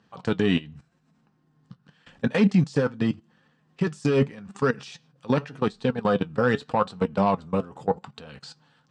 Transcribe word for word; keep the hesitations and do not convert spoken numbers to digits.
Doctor Deed. In eighteen seventy, Hitzig and Fritsch electrically stimulated various parts of a dog's motor cortex,